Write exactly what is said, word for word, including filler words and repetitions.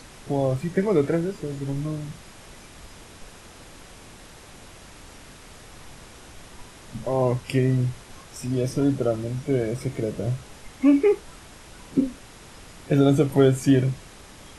Wow, sí tengo detrás de eso, pero no. Ok. Sí, eso literalmente es secreta. Eso no se puede decir.